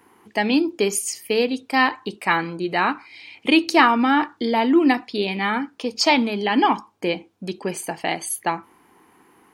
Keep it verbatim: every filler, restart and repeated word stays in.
completamente sferica e candida, richiama la luna piena che c'è nella notte di questa festa.